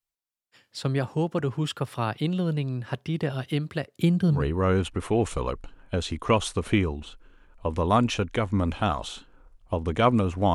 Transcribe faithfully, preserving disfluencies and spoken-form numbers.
Som jeg håber, du husker fra indledningen, har Ditte og Embla intet med. He rose before Philip as he crossed the fields, of the lunch at Government House, of the governor's wife.